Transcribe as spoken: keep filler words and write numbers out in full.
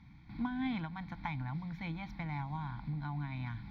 ไม่แล้วมันจะแต่งแล้วมึงเซเยสไปแล้วอ่ะมึงเอาไงอ่ะ